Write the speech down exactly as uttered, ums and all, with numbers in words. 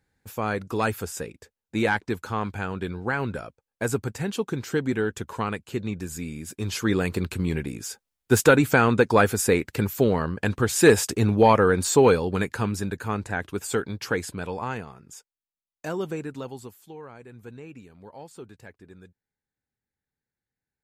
Glyphosate, the active compound in Roundup, as a potential contributor to chronic kidney disease in Sri Lankan communities. The study found that glyphosate can form and persist in water and soil when it comes into contact with certain trace metal ions. Elevated levels of fluoride and vanadium were also detected in the